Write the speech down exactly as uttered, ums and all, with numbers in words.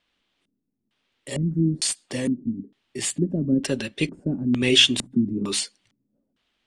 Andrew Stanton ist Mitarbeiter der Pixar Animation Studios.